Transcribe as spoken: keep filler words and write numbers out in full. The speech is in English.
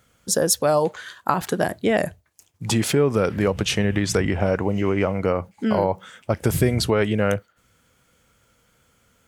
as well after that, yeah. Do you feel that the opportunities that you had when you were younger mm. or like the things where, you know,